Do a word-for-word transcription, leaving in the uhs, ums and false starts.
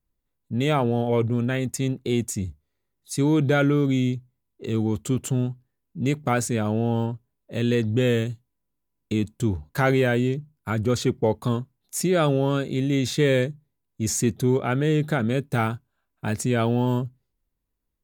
ní àwọn ọdún nineteen eighty tí ó dá lórí èrò tuntun nípasẹ̀ àwọn ẹlẹgbẹ́ ètò káríayé àjọṣepọ̀ kan tí àwọn iléeṣẹ́ ìṣètò Amẹ́ríkà mẹ́ta àti àwọn